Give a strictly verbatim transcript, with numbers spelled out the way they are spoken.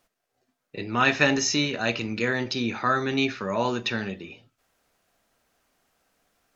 In my fantasy, I can guarantee harmony for all eternity.